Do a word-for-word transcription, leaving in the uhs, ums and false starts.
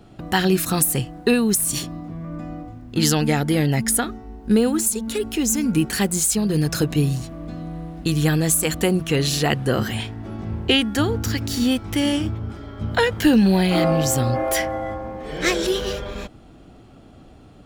parler français, eux aussi. Ils ont gardé un accent, mais aussi quelques-unes des traditions de notre pays. Il y en a certaines que j'adorais et d'autres qui étaient un peu moins amusantes. Allez!